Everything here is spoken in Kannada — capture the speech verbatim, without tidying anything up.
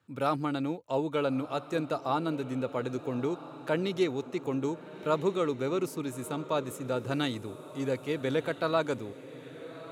ಬ್ರಾಹ್ಮಣನು ಅವುಗಳನ್ನು ಅತ್ಯಂತ ಆನಂದದಿಂದ ಪಡೆದುಕೊಂಡು ಕಣ್ಣಿಗೇ ಒತ್ತಿಕೊಂಡು ಪ್ರಭುಗಳು ಬೆವರು ಸುರಿಸಿ ಸಂಪಾದಿಸಿದ ಧನ ಇದು, ಇದಕ್ಕೆ ಬೆಲೆ ಕಟ್ಟಲಾಗದು.